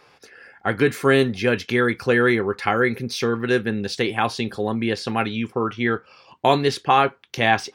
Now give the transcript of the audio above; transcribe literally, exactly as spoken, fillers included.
Our good friend, Judge Gary Clary, a retiring conservative in the State House in Columbia, somebody you've heard here on this podcast,